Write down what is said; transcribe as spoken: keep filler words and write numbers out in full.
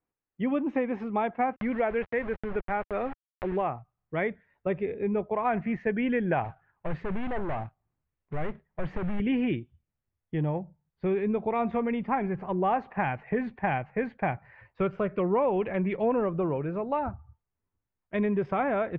You wouldn't say this is my path, you'd rather say this is the path of Allah, right? Like in the Quran, fi sabilillah, or sabilallah, right? Or sabilihi, you know. So in the Quran so many times, it's Allah's path, His path, His path. So it's like the road, and the owner of the road is Allah. And in this ayah, it